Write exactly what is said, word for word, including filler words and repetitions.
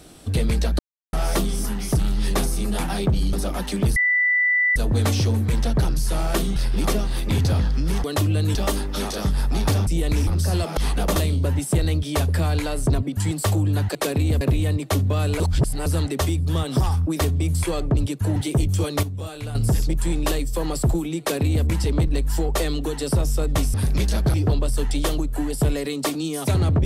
Keminta sina I D za accused za wem show minta kamsai nita nita wandula nita nita nita tia ni mkala na blind but this yana ingia colors na between school na career career ni kubala snazam the big man with a big swag ningekuje itwa new balance between life from a school career bitch I made like four M goja sasa this nita omba sauti yangu ikuwe salary engineer sana